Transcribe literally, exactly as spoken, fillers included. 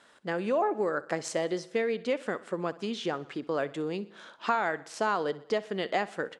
Now your work, I said, is very different from what these young people are doing. Hard, solid, definite effort.